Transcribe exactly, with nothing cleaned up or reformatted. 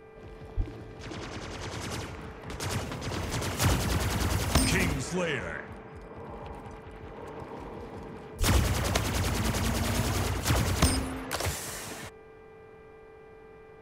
Slayer.